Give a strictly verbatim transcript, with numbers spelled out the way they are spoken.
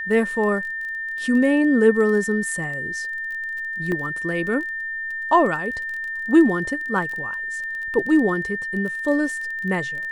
Therefore, humane liberalism says, you want labor? All right, we want it likewise, but we want it in the fullest measure.